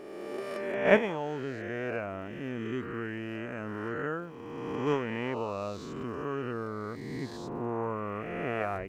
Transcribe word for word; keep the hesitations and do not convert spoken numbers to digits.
Having all this data in degree and will enable us to further explore A I